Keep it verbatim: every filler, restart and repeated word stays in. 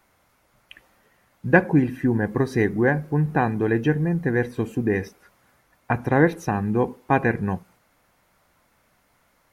Da qui il fiume prosegue puntando leggermente verso sud-est, attraversando Paternò.